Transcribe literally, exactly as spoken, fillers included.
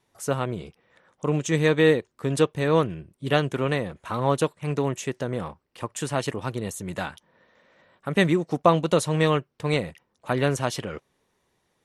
박사함이 호르무즈 해협에 근접해온 이란 드론의 방어적 행동을 취했다며 격추 사실을 확인했습니다. 한편 미국 국방부도 성명을 통해 관련 사실을